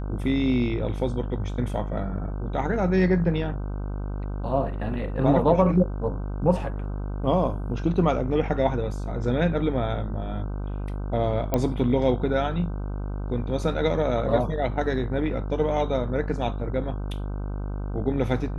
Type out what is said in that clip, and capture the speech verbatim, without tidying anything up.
وفي الفاظ برضه مش تنفع ف... وده حاجات عاديه جدا يعني. اه يعني انت عارف الموضوع مشكلة، برضه مضحك. اه مشكلتي مع الاجنبي حاجه واحده بس، زمان قبل ما ما آه، اظبط اللغه وكده يعني، كنت مثلا اجي اقرا اجي اه اتفرج على حاجه اجنبي، اضطر بقى اقعد مركز مع الترجمه، وجمله فاتتني